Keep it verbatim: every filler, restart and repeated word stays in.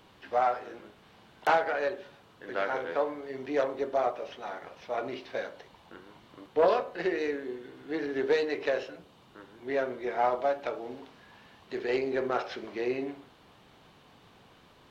Ich war in Lager elf. In Lager elf. Wir haben gebaut das Lager. Es war nicht fertig. Mhm. Dort äh, will die wenig essen. Mhm. Wir haben gearbeitet darum, die Wegen gemacht zum Gehen.